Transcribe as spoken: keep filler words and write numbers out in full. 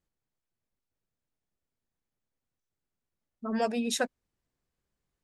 هما بيشط